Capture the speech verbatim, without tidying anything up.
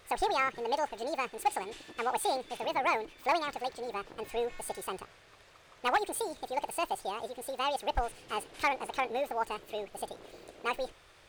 So here we are in the middle of Geneva in Switzerland, and what we're seeing is the River Rhone flowing out of Lake Geneva and through the city centre. Now what you can see, if you look at the surface here, is you can see various ripples as current as the current moves the water through the city. Now if we